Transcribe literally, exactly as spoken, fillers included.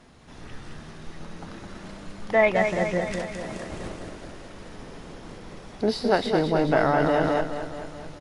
There you go. This is actually a way better idea.